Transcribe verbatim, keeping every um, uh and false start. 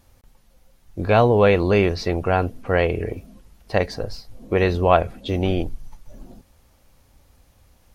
Galloway lives in Grand Prairie, Texas with his wife Jeanine.